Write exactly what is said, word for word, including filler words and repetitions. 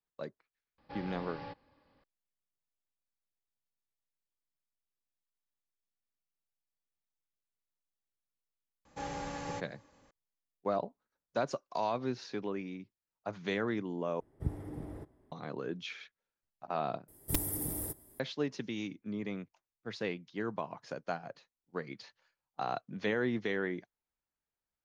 Like, you've never. Okay. Well, that's obviously a very low mileage, uh, especially to be needing, per se, a gearbox at that rate. Uh, very, very